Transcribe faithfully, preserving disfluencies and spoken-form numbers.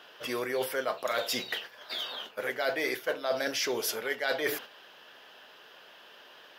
théorie, on fait la pratique. Regardez et faites la même chose. Regardez.